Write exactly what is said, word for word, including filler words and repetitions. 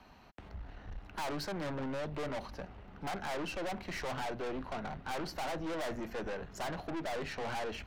عروس نمونه دو نقطه. من عروس شدم که شوهرداری کنم. عروس فقط یه وظیفه داره، زن خوبی برای شوهرش